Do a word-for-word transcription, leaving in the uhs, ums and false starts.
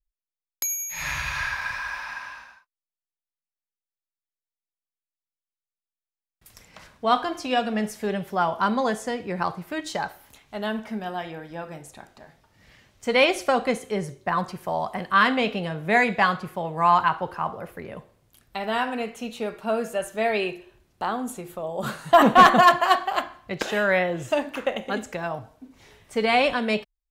Welcome to Yoga Mint's Food and Flow. I'm Melissa, your healthy food chef. And I'm Camilla, your yoga instructor. Today's focus is bountiful, and I'm making a very bountiful raw apple cobbler for you. And I'm going to teach you a pose that's very bounciful. It sure is. Okay. Let's go. Today I'm making